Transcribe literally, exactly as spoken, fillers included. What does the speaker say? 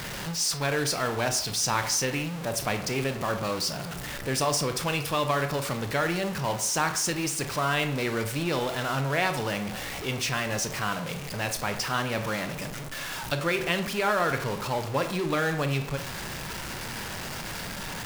Sweaters Are West of Sock City. That's by David Barboza. There's also a twenty twelve article from The Guardian called Sock City's Decline May Reveal an Unraveling in China's Economy, and that's by Tanya Brannigan. A great N P R article called What You Learn When You Put...